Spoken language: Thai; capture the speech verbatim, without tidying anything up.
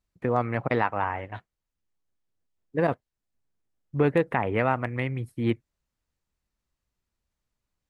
ถือว่ามันไม่ค่อยหลากหลายเนอะแล้วแบบเบอร์เกอร์ไก่ใช่ป่ะมันไม่มีชีส